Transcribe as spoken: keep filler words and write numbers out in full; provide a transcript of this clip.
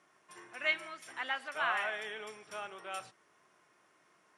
Remus all'Azrael.